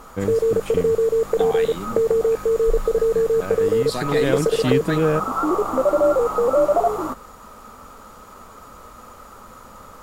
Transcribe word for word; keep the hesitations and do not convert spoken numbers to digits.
Esse do time. Não, aí não dá. Aí se não ganhar um título é...